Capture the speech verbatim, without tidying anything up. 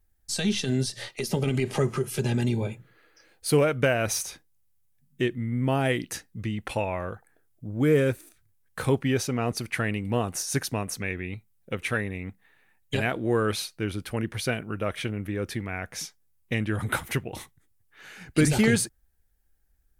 conversations, it's not going to be appropriate for them anyway. So at best, it might be par with copious amounts of training, months, six months maybe, of training. Yep. And at worst, there's a twenty percent reduction in V O two max and you're uncomfortable. But exactly. here's